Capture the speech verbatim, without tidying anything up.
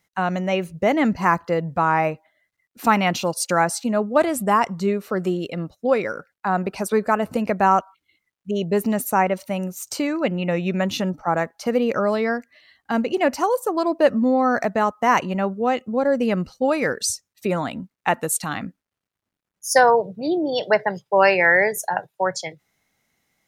um, and they've been impacted by financial stress, you know, what does that do for the employer? Um, because we've got to think about the business side of things too. And, you know, you mentioned productivity earlier, um, but, you know, tell us a little bit more about that. You know, what, what are the employers feeling at this time? So we meet with employers, uh, Fortune